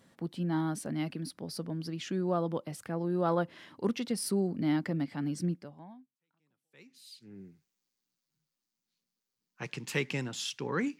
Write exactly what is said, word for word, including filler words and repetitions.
Putina sa nejakým spôsobom zvyšujú alebo eskalujú, ale určite sú nejaké mechanizmy toho. I can take in a story.